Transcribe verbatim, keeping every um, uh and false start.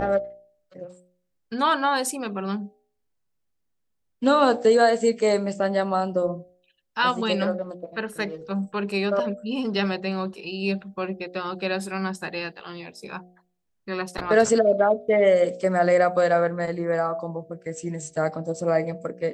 A ver. No, no, decime, perdón. No, te iba a decir que me están llamando, Ah, así que creo bueno, que me tengo que ir. perfecto, porque yo también ya me tengo que ir porque tengo que ir a hacer unas tareas de la universidad, que las tengo Pero sí, atrasadas. la verdad que, que me alegra poder haberme deliberado con vos porque sí necesitaba contárselo a alguien porque